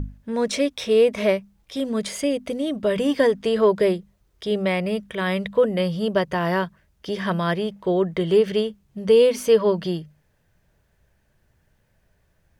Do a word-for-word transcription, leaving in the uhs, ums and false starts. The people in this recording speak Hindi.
मुझे खेद है कि मुझसे इतनी बड़ी गलती हो गई कि मैंने क्लाइंट को नहीं बताया कि हमारी कोड डिलीवरी देर से होगी।